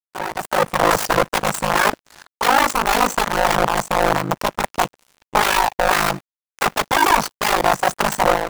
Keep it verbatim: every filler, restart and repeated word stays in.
esta información internacional, cómo se va a desarrollar más adelante, porque la, la capital de los padres es trascendente.